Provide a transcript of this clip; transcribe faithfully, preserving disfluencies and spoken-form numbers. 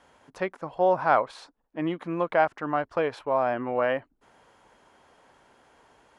Take the whole house, and you can look after my place while I am away.